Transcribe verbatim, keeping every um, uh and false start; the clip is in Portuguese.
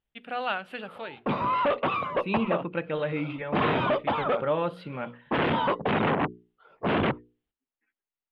ir pra lá. Você já foi? Sim, já fui pra aquela região que fica próxima.